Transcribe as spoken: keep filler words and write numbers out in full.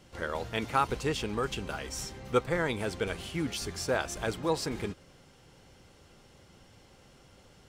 apparel, and competition merchandise. The pairing has been a huge success as Wilson can